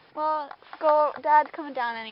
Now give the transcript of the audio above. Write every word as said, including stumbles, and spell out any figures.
Well, go. Dad's coming down anyway.